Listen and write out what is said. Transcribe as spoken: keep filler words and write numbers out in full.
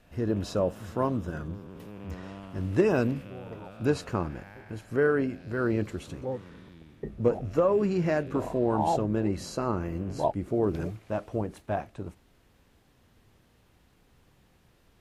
hid himself from them. And then this comment is very, very interesting. But though he had performed so many signs before them, that points back to the